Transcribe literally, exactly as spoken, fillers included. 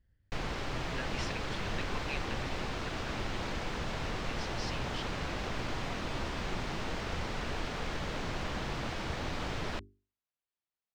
La distribución de corriente es sinusoidal.